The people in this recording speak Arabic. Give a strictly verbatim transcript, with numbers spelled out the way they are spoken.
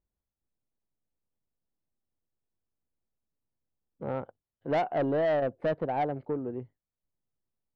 آه. لا، اللي هي بتاعت العالم كله دي.